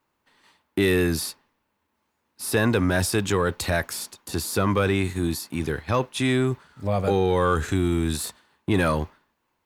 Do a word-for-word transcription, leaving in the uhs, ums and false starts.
is send a message or a text to somebody who's either helped you Love it. or who's, you know,